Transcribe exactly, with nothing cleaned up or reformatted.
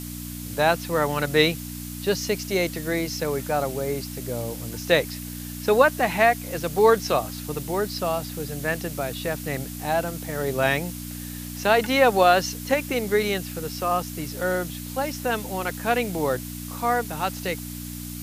That's where I want to be. Just sixty-eight degrees, so we've got a ways to go on the steaks. So what the heck is a board sauce? Well, the board sauce was invented by a chef named Adam Perry Lang. His idea was, take the ingredients for the sauce, these herbs, place them on a cutting board, carve the hot steak